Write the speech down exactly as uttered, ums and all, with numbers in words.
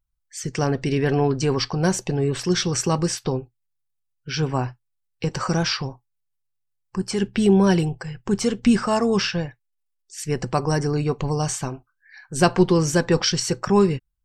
Светлана перевернула девушку на спину и услышала слабый стон. Жива. Это хорошо. Потерпи, маленькая, потерпи, хорошая. Света погладила ее по волосам, запуталась в запекшейся крови,